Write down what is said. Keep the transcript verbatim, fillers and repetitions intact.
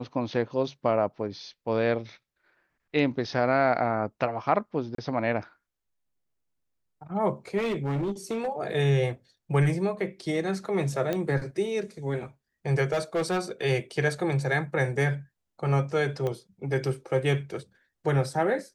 consejos para pues poder empezar a, a trabajar pues de esa manera. Ah, ok, buenísimo. Eh, buenísimo que quieras comenzar a invertir, que bueno, entre otras cosas, eh, quieras comenzar a emprender con otro de tus, de tus proyectos. Bueno, ¿sabes?